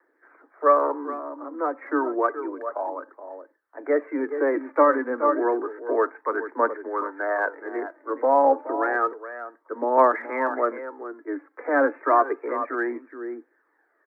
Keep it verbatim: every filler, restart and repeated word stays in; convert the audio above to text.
From, I'm not sure what you would call it. I guess you would say it started in the world of sports, but it's much more than that. And it revolves around Damar Hamlin, his catastrophic injury,